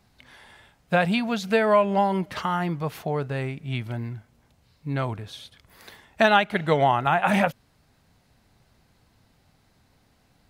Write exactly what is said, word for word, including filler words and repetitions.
that he was there a long time before they even noticed. And I could go on. I, I have